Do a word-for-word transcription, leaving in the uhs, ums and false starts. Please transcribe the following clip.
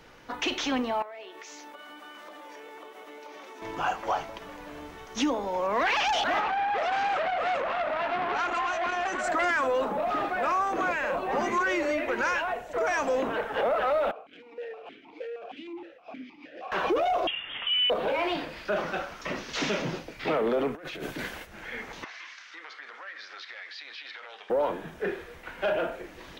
I'll kick you in your eggs. My what? Your eggs! Out of the way, man! Scrambled! No, man! Over easy, but not scrambled. Danny? Oh, little Richard. He must be the brains of this gang, seeing she's got all the wrong.